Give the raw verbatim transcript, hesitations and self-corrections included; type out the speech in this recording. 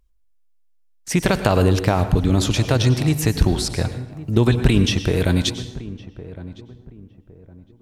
Si trattava del capo di una società gentilizia etrusca, dove il principe era necessario.